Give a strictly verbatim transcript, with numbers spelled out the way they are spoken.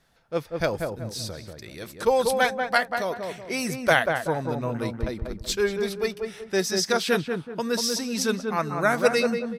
of health, health and safety. Of course, Matt Babcock is back from the non-league paper too this week. There's discussion on the season unravelling,